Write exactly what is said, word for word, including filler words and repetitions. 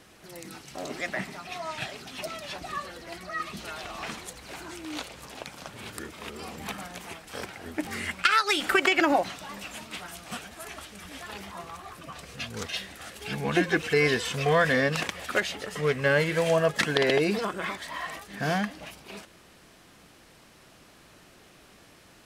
Oh, look at that. Allie, quit digging a hole. You wanted to play this morning. Of course she does. But now you don't want to play. Huh?